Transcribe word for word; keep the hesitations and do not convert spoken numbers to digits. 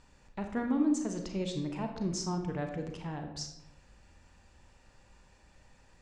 After a moment's hesitation, the captain sauntered after the cabs.